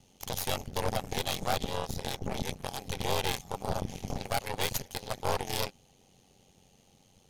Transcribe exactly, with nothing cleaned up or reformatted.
pero también hay varios eh, proyectos anteriores como el barrio Becher, que es la Cordia,